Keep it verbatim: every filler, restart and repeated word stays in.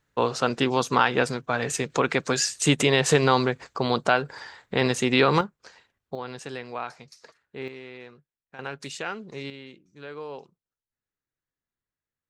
los antiguos mayas, me parece, porque pues sí tiene ese nombre como tal en ese idioma o en ese lenguaje. Eh, Canal Pichán y luego